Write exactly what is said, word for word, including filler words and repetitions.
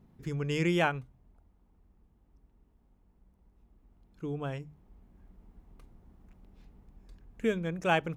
พิมพ์วันนี้หรือยังรู้ไหมเรื่องนั้นกลายเป็น